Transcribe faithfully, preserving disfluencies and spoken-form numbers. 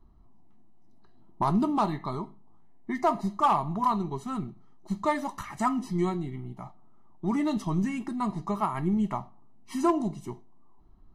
맞는 말일까요? 일단 국가 안보라는 것은 국가에서 가장 중요한 일입니다. 우리는 전쟁이 끝난 국가가 아닙니다. 휴전국이죠.